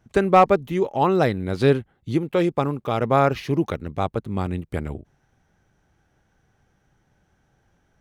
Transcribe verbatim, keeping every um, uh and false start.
تمہِ باپت دِیو آن لاین نظر یِم تۄہہِ پنُن کارٕبار شروٗع کرنہٕ باپتھ مانٕنۍ پٮ۪نَو۔